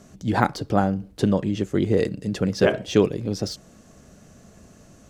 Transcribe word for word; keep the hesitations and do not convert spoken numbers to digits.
you had to plan to not use your free hit in, in twenty-seven, yeah. surely, because that's